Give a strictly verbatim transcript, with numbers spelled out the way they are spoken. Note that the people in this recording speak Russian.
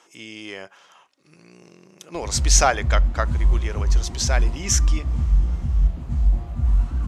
и ну, расписали, как, как регулировать, расписали риски.